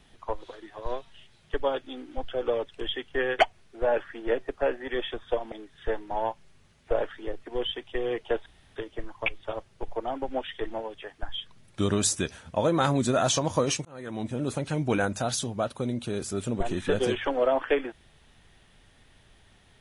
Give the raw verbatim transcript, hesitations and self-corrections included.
کاربری‌ها که باید این مطالعات بشه که ظرفیت پذیرش سامانه سه ماه ظرفیتی باشه که کسی که میخواد ثبت بکنن با مشکل مواجه نشه. درسته. آقای محمودزاده از شما خواهش میکنم اگر ممکنه لطفاً کمی بلندتر صحبت کنین که صداتون رو با کیفیت. شمارم خیلی